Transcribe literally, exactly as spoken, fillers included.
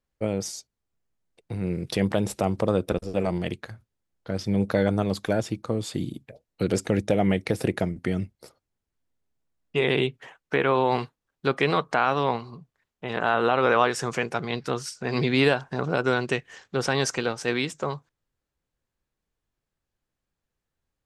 Pues mm, siempre están por detrás del América. Casi nunca ganan los clásicos y pues ves que ahorita el América es tricampeón. Eh, pero lo que he notado eh, a lo largo de varios enfrentamientos en mi vida, o sea, durante los años que los he visto,